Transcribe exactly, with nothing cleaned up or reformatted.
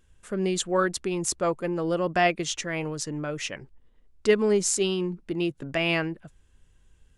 From these words being spoken, the little baggage train was in motion, dimly seen beneath the band of